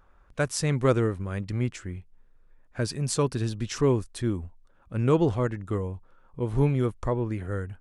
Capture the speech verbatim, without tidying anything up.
That same brother of mine, Dmitri, has insulted his betrothed too, a noble-hearted girl of whom you have probably heard.